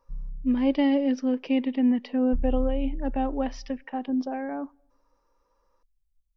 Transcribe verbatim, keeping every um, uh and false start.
Maida is located in the toe of Italy, about west of Catanzaro.